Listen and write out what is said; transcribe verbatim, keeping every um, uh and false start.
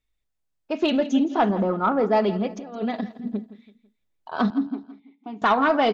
Cái phim nó chín phần là đều nói về gia đình hết trơn á. Ờ, phần sáu nói về